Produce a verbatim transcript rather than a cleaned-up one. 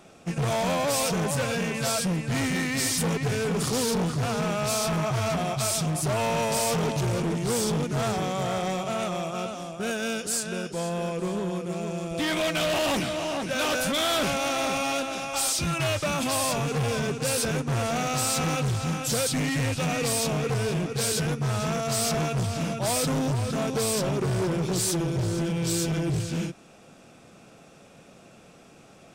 نور زینب بی تو دل خونم زار و جریونم مثل بارونم دیوانوان لطفاً عصر بهار دل من چه بیقرار دل من آروم نداره حسین